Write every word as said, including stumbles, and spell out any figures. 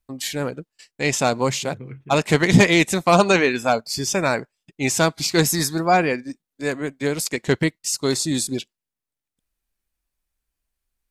Bunu düşünemedim. Neyse abi boş ver. Okey. Arada köpekle eğitim falan da veririz abi. Düşünsene abi. İnsan psikolojisi yüz bir var ya. di- di- Diyoruz ki köpek psikolojisi yüz bir.